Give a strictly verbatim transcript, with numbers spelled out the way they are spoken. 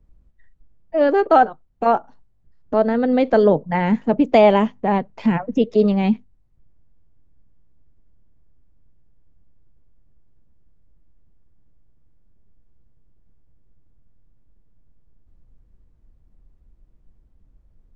เออถ้าตอนตอนตอนนั้นมันไม่ตลกนะแล้วพี่แต่ล่ะจะหาวิธีกินยังไง